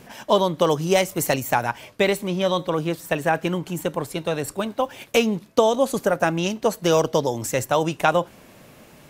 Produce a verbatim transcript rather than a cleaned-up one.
Odontología especializada. Pérez Mejía Odontología especializada tiene un quince por ciento de descuento en todos sus tratamientos de ortodoncia. Está ubicado